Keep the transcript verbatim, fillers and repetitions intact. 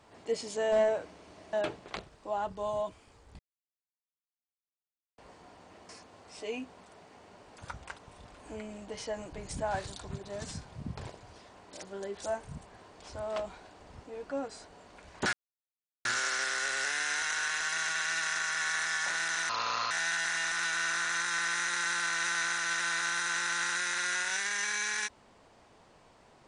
This is a, a Guabo. See? And this hasn't been started in a couple of days. I believe that. So here it goes.